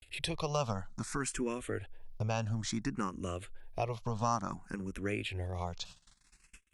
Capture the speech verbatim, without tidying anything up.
She took a lover, the first who offered, a man whom she did not love, out of bravado and with rage in her heart.